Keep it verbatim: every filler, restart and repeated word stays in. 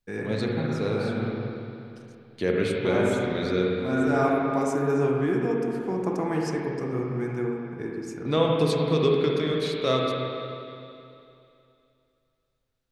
mais é cansaço. Quebra as pernas, Mas, mas é. mas é algo que pode ser resolvido ou tu ficou totalmente sem computador? Vendeu ele, sei lá. Não, tô sem computador porque eu tô em outro estado.